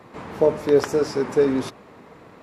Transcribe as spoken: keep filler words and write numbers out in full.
Pop Fiesta setenta y